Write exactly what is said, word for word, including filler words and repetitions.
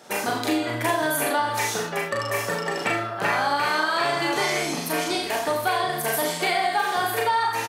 Mam kilka razy marsz, a gdy mi coś nie gra, to walca zaśpiewam raz, dwa.